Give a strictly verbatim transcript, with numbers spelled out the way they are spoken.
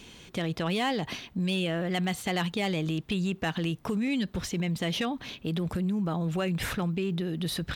territoriale, mais euh, la masse salariale, elle est payée par les communes pour ces mêmes agents, et donc nous, bah, on voit une flambée de, de ce prix.